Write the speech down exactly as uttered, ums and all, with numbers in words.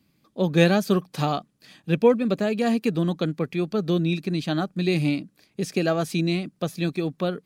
और गहरा सुर्ख था। रिपोर्ट में बताया गया है कि दोनों कनपट्टियों पर दो नील के निशानात मिले हैं। इसके अलावा सीने, पसलियों के ऊपर